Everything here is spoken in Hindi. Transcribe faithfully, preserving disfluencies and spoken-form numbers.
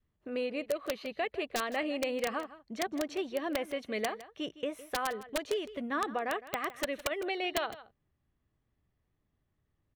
मेरी तो खुशी का ठिकाना ही नहीं रहा जब मुझे यह मैसेज मिला कि इस साल मुझे इतना बड़ा टैक्स रिफंड मिलेगा।